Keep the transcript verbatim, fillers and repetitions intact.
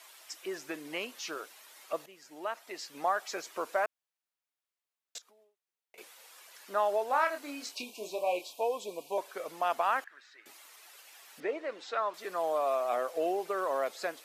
is the nature of these leftist Marxist professors. Now, a lot of these teachers that I expose in the book of Mobocracy, they themselves, you know, uh, are older or have since